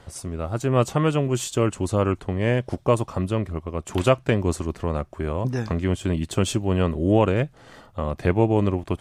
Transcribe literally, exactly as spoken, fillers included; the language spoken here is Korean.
맞습니다. 하지만 참여정부 시절 조사를 통해 국가소 감정 결과가 조작된 것으로 드러났고요. 네. 강기훈 씨는 이천십오 년 오월에 어, 대법원으로부터